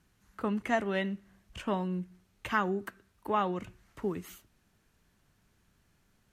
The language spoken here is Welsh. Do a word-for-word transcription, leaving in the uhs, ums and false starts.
Cwm Cerwyn rhwng Cawg Gwawr Pwyth.